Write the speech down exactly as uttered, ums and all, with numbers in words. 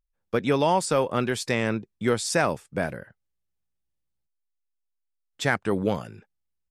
but you'll also understand yourself better. Chapter one.